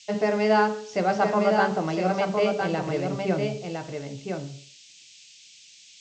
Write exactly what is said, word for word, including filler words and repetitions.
La enfermedad se basa, por lo tanto, mayormente en la prevención. En la prevención.